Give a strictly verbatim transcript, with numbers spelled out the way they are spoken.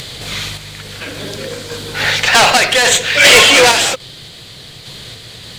Now I guess if you ask